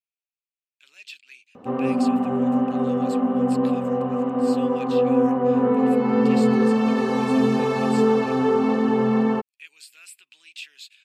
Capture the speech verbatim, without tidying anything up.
Allegedly, the banks of the river below us were once covered with so much yarn that from a distance it was a It was thus the bleachers